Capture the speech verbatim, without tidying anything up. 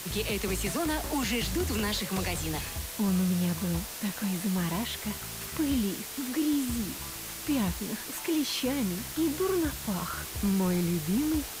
Этого сезона уже ждут в наших магазинах. Он у меня был такой заморашка. В пыли, в грязи, в пятнах, с клещами и дурно пах. Мой любимый